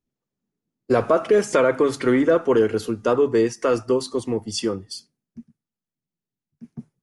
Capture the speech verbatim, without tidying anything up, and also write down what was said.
La patria estará construida por el resultado de estas dos cosmovisiones.